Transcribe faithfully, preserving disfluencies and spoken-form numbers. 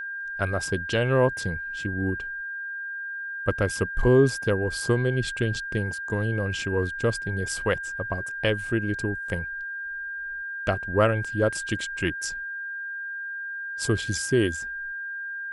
and as a general thing, she would. But I suppose there were so many strange things going on she was just in a sweat about every little thing that weren't yardstick straight. So she says,